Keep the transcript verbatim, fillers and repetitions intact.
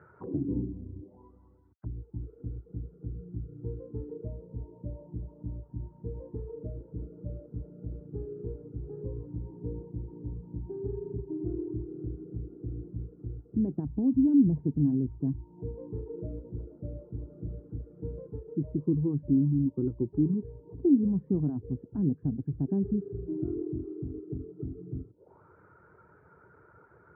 Με τα πόδια μέχρι την αλήθεια. Η στιχουργός Λίνα Νικολακοπούλου και η δημοσιογράφος Αλεξάνδρα Φεστακάκη